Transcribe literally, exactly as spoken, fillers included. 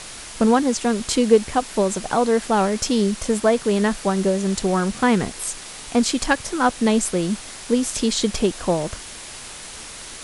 When one has drunk two good cupfuls of elderflower tea, 'tis likely enough one goes into warm climates, and she tucked him up nicely, lest he should take cold.